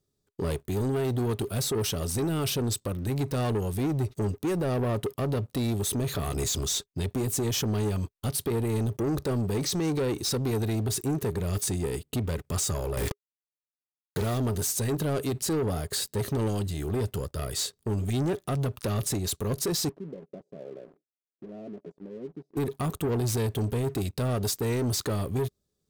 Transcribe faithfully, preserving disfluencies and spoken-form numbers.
lai pilnveidotu esošās zināšanas par digitālo vidi un piedāvātu adaptīvus mehānismus nepieciešamajam atspēriena punktam veiksmīgai sabiedrības integrācijai kiberpasaulē. Grāmatas centrā ir cilvēks, tehnoloģiju lietotājs un viņa adaptācijas procesi kiberpasaulē. Grāmatas mērķis ir aktualizēt un pētīt tādas tēmas kā